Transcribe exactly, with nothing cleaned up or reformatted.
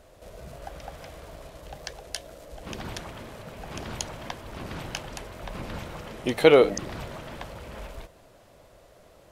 You could have...